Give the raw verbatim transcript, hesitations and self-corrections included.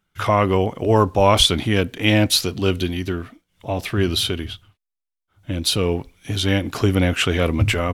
Chicago or Boston. He had aunts that lived in either all three of the cities. And so his aunt in Cleveland actually had him a job